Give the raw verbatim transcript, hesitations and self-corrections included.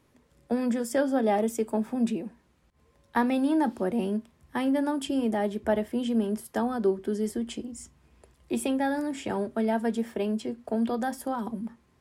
onde os seus olhares se confundiam. A menina, porém, ainda não tinha idade para fingimentos tão adultos e sutis, e sentada no chão, olhava de frente com toda a sua alma.